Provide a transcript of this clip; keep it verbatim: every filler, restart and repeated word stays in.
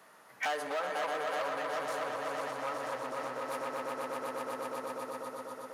has one